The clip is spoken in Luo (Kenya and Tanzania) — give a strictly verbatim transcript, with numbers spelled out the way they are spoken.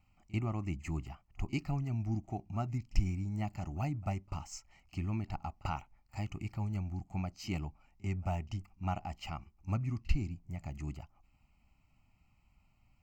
idwaro dhi Juja, to ikawo nyamburko madhi teri nyaka Ruai bypass kilomita apar, kaito ikawo nyamburko machielo e badi mar acham mabiro teri nyaka Juja.